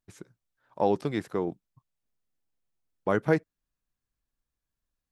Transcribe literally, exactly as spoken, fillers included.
있어요. 아, 어떤 게 있을까요? 말파이트.